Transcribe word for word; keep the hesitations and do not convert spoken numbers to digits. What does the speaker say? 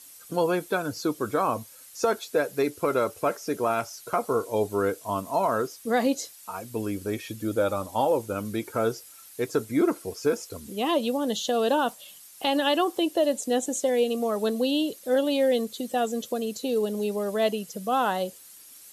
Well, they've done a super job, such that they put a plexiglass cover over it on ours. Right. I believe they should do that on all of them because it's a beautiful system. Yeah, you want to show it off. And I don't think that it's necessary anymore. When we, earlier in two thousand twenty-two, when we were ready to buy,